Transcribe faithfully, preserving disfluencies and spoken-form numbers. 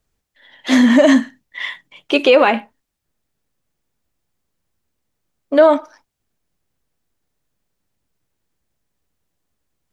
Kiểu kiểu vậy, đúng không?